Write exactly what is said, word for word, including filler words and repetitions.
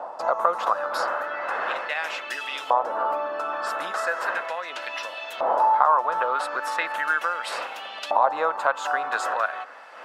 Approach lamps. In-dash rear-view monitor. Speed-sensitive volume control. Power windows with safety reverse. Audio touchscreen display.